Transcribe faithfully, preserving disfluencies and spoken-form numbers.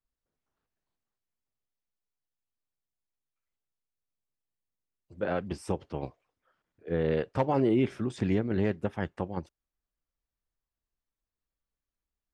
بقى بالظبط اه. آه، طبعا ايه الفلوس الياما اللي هي اتدفعت طبعا